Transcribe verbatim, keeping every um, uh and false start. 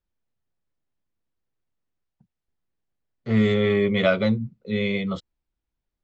Eh, mira, acá en, eh,